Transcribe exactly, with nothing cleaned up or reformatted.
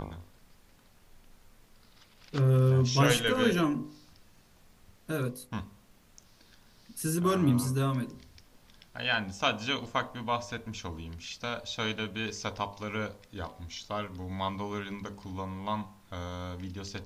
Ee, Yani başka şöyle bir hocam, evet. hı, Sizi bölmeyeyim, siz devam edin. yani sadece ufak bir bahsetmiş olayım işte. Şöyle bir setupları yapmışlar. Bu Mandalorian'da kullanılan e, video